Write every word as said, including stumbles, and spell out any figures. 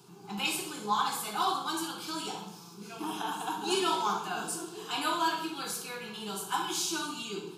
And basically Lana said, oh, the ones that'll kill you. You don't want those. I know a lot of people are scared of needles. I'm going to show you